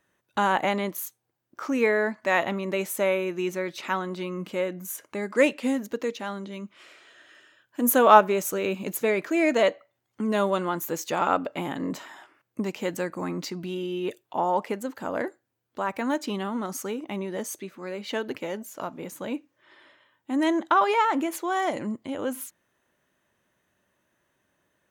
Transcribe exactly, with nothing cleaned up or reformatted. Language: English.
Uh, and it's clear that, I mean, they say these are challenging kids. They're great kids, but they're challenging. And so obviously it's very clear that no one wants this job, and the kids are going to be all kids of color, Black and Latino mostly. I knew this before they showed the kids, obviously. And then, oh yeah, guess what? It was